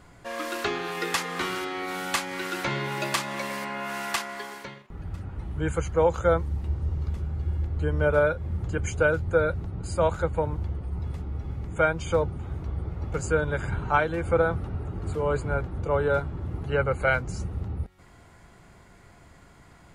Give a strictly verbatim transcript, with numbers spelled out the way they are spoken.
Wie versprochen, tun wir die bestellten Sachen vom Fanshop persönlich heimliefern zu unseren treuen, lieben Fans.